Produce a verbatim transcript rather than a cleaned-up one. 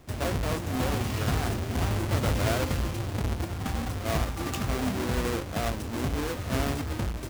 five thousand metal drag. Not that bad. Uh, eight hundred um, movement. Um,